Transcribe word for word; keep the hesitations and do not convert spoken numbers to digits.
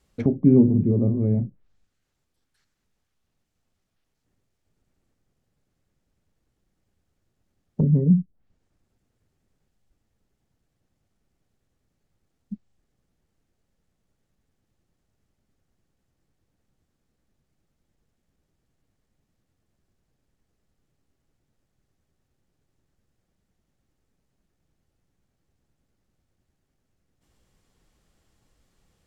Çok güzel olur diyorlar oraya. Hı hı.